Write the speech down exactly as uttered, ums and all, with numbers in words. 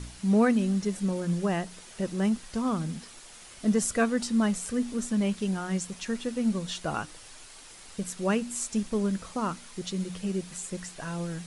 Morning, dismal and wet, at length dawned, and discovered to my sleepless and aching eyes the church of Ingolstadt, its white steeple and clock which indicated the sixth hour.